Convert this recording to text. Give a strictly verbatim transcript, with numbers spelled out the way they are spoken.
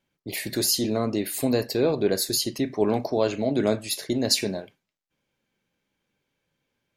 Il fut aussi l'un des fondateurs de la Société pour l'encouragement de l'industrie nationale.